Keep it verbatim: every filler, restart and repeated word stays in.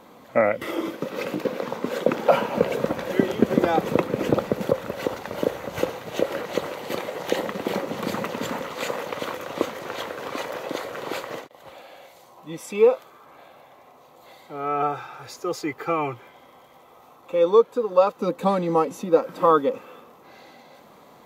All right. Here, you bring out. You see it? Uh, I still see cone. Okay, look to the left of the cone. You might see that target.